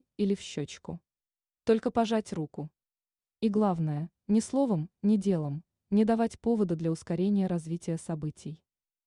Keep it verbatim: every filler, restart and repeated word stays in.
или в щечку. Только пожать руку. И главное, ни словом, ни делом не давать повода для ускорения развития событий.